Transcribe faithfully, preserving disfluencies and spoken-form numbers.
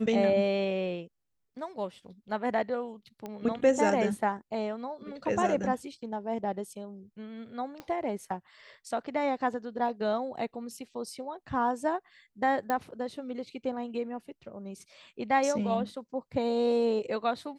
Também não. É, não gosto. Na verdade, eu, tipo, não Muito me pesada. interessa. É, eu não, Muito nunca parei pra pesada. assistir, na verdade, assim, eu- n- não me interessa. Só que daí a Casa do Dragão é como se fosse uma casa da, da- das famílias que tem lá em Game of Thrones. E daí eu Sim. gosto porque eu gosto